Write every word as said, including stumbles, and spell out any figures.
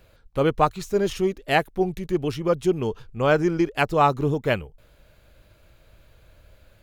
তবে পাকিস্তানের সহিত এক পংক্তিতে বসিবার জন্য নয়াদিল্লির এত আগ্রহ কেন